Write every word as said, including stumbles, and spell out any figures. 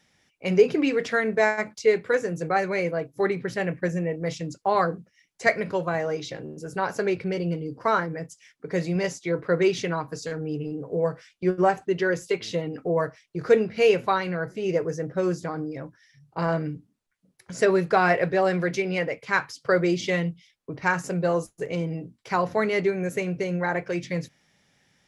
and they can be returned back to prisons. And by the way, like forty percent of prison admissions are technical violations. It's not somebody committing a new crime. It's because you missed your probation officer meeting, or you left the jurisdiction, or you couldn't pay a fine or a fee that was imposed on you. Um, so we've got a bill in Virginia that caps probation. We passed some bills in California doing the same thing, radically transfer